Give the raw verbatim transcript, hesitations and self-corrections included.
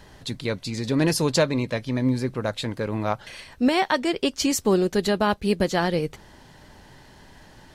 चुकी अब चीजें जो मैंने सोचा भी नहीं था कि मैं म्यूजिक प्रोडक्शन करूंगा। मैं अगर एक चीज बोलूं तो जब आप ये बजा रहे थे